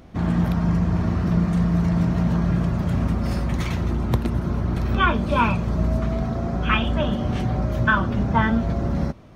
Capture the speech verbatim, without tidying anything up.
下一站台北奥之三。